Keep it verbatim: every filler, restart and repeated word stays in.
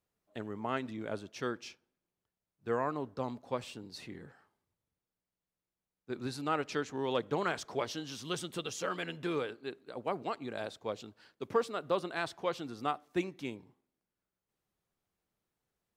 and remind you as a church, there are no dumb questions here. This is not a church where we're like, don't ask questions, just listen to the sermon and do it. I want you to ask questions. The person that doesn't ask questions is not thinking.